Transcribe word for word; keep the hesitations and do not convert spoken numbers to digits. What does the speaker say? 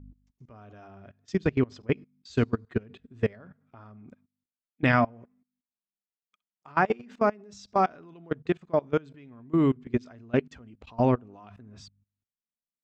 but uh, it seems like he wants to wait, so we're good there. Um, now, I find this spot a little more difficult, those being removed, because I like Tony Pollard a lot in this